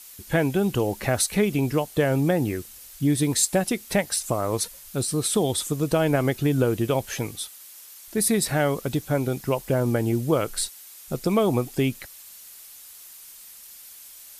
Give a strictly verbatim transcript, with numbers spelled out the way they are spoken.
Dependent or cascading drop-down menu, using static text files as the source for the dynamically loaded options. This is how a dependent drop-down menu works. At the moment, the